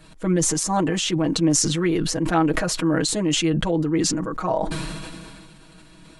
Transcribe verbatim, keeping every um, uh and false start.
From Missus Saunders, she went to Missus Reeves and found a customer as soon as she had told the reason of her call.